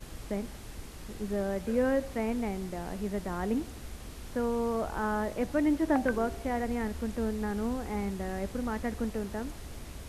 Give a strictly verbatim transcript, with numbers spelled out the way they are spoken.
friend. He's a dear friend and uh, he's a darling. So ఎప్పటి నుంచో తనతో work చేయాలని అనుకుంటూ ఉన్నాను అండ్ ఎప్పుడు మాట్లాడుకుంటూ ఉంటాం.